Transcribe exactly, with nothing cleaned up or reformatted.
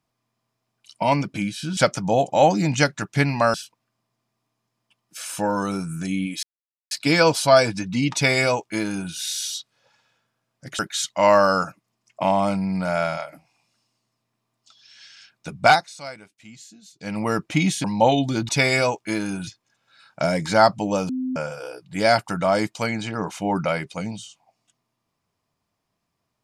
on the pieces, except the bolt. All the injector pin marks for the scale size to detail is are on uh, the back side of pieces, and where pieces molded tail is uh, example of uh, the after dive planes here, or forward dive planes.